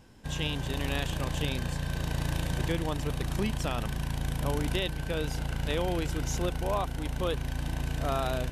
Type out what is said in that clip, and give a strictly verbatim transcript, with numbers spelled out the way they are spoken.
Change international chains, the good ones with the cleats on them. Oh, we did, because they always would slip off. We put uh,